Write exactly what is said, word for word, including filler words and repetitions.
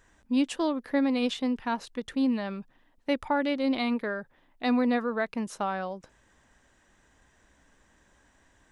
Mutual recrimination passed between them. They parted in anger and were never reconciled.